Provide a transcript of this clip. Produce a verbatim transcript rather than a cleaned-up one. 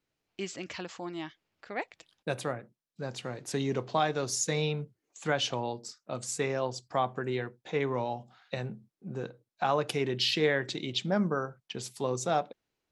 is in California, correct? That's right. That's right. So you'd apply those same thresholds of sales, property, or payroll, and the allocated share to each member just flows up.